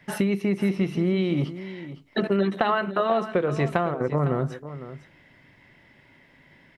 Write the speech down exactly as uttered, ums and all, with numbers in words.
Sí, sí, sí, sí, sí. Pues no estaban todos, pero sí estaban algunos.